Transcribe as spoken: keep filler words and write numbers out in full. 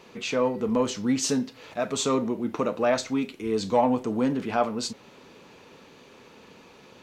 show. The most recent episode, what we put up last week, is Gone with the Wind, if you haven't listened.